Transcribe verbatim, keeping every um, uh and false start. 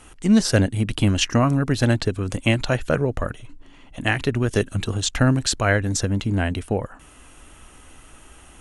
In the Senate, he became a strong representative of the Anti-Federal Party and acted with it until his term expired in seventeen ninety-four.